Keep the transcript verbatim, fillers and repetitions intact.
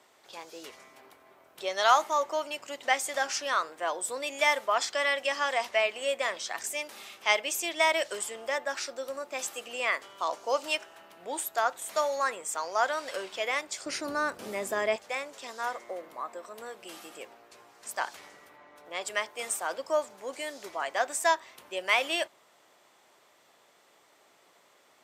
deyib. General polkovnik rütbəsi daşıyan və uzun illər baş qərargaha rəhbərlik edən şəxsin hərbi sirləri özündə daşıdığını təsdiqləyən polkovnik bu statusda olan insanların ölkədən çıxışına nəzarətdən kənar olmadığını qeyd edib. Stat. Nəcməddin Sadıqov bugün Dubaydadırsa, deməli